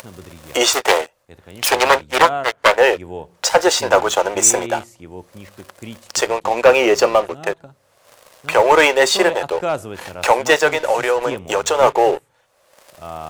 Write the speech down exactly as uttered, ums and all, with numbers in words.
이 시대 주님은 이런 백반을 찾으신다고 저는 믿습니다. 지금 건강이 예전만 못해 병으로 인해 씨름해도 경제적인 어려움은 여전하고